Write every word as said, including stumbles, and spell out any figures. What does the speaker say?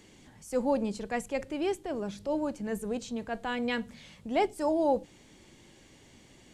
Сьогодні черкаські активісти влаштовують незвичні катання. Для цього